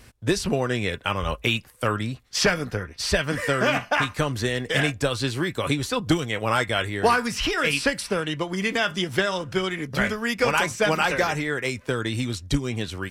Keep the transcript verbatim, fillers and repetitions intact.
This morning at, I don't know, eight thirty. seven thirty. seven thirty, he comes in yeah. and he does his recall. He was still doing it when I got here. Well, I was here at six thirty, but we didn't have the availability to do right. the recall until seven thirty. When I got here at eight thirty, he was doing his recall.